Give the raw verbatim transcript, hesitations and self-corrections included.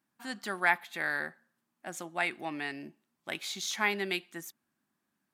the director as a white woman, like she's trying to make this